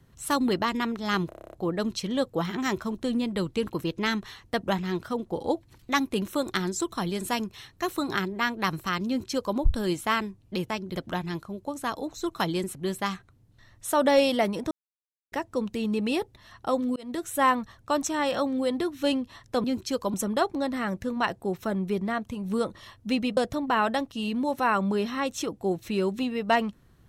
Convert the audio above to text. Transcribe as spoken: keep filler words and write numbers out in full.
Sau mười ba năm làm cổ đông chiến lược của hãng hàng không tư nhân đầu tiên của Việt Nam, Tập đoàn Hàng không của Úc đang tính phương án rút khỏi liên danh. Các phương án đang đàm phán nhưng chưa có mốc thời gian để danh được Tập đoàn Hàng không Quốc gia Úc rút khỏi liên danh đưa ra. Sau đây là những thông tin các công ty niêm yết. Ông Nguyễn Đức Giang, con trai ông Nguyễn Đức Vinh, tổng nhưng chưa có giám đốc Ngân hàng Thương mại Cổ phần Việt Nam Thịnh Vượng, vê pê Bank thông báo đăng ký mua vào mười hai triệu cổ phiếu vê pê Bank.